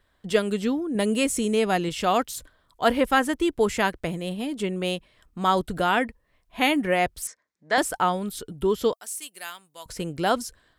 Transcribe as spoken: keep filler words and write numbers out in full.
जंगजू नंगे सीने वाले शॉर्ट्स और हिफाज़ती पोशाक पहने हैं जिनमें माउथ गार्ड, हैंड रैप्स, दस आउंस (दो सौ अस्सी ग्राम) बॉक्सिंग ग्लव्स